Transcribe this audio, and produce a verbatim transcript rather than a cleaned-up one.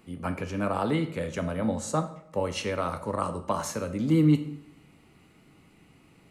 di Banca Generali, che è Gianmaria Mossa, poi c'era Corrado Passera di Limit,